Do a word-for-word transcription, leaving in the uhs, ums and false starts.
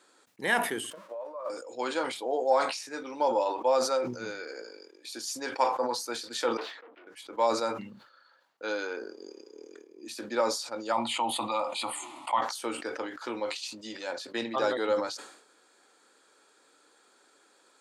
Ne yapıyorsun? Vallahi hocam işte o, o anki sinir duruma bağlı. Bazen e, işte sinir patlaması da işte dışarıda çıkıyor. İşte bazen e, işte biraz hani yanlış olsa da işte farklı sözcükle tabii kırmak için değil yani. İşte beni bir daha göremezsin.